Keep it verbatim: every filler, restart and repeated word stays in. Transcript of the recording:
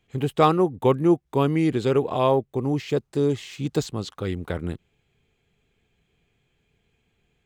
ہندوستانُک گۄڈٕنیُک قومی ریزرو آو کنۄہ شیتھ تہٕ شیٖتھ تھَس منٛز قٲیِم کرنہٕ۔